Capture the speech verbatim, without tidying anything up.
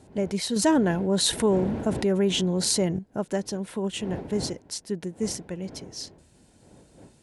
Lady Susanna was full of the original sin of that unfortunate visit to the Disabilities.